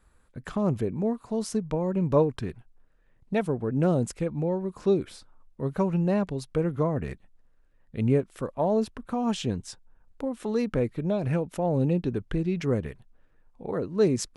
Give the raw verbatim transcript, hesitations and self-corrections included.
A convent more closely barred and bolted. Never were nuns kept more recluse, or golden apples better guarded. And yet, for all his precautions, poor Felipe could not help falling into the pit he dreaded, or at least